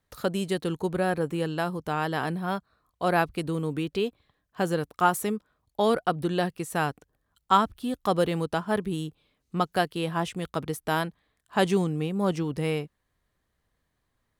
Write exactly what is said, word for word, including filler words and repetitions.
خدیجۃ الکبریٰ رضی اللہ تعالی عنہا اور آپ کے دونوں بیٹے حضرت قاسم اور عبد اللہ کے ساتھ آپ کی قبر مطہر بھی مکہ کے ہاشمی قبرستان ھجون میں موجود ہے۔